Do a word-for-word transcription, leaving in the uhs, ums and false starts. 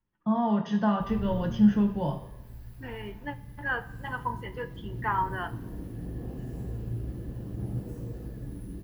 哦，我知道这个，我听说过。对，那那个那个风险就挺高的。